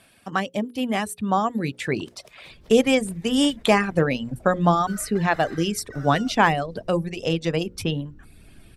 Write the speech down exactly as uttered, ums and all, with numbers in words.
My Empty Nest Mom Retreat. It is the gathering for moms who have at least one child over the age of eighteen